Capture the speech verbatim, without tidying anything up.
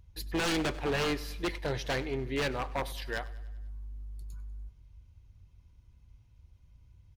Displaying the Palais Liechtenstein in Vienna, Austria.